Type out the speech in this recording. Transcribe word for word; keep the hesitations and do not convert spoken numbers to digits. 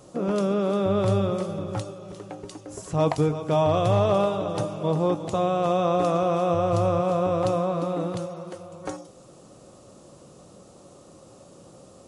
सबका मोहताज।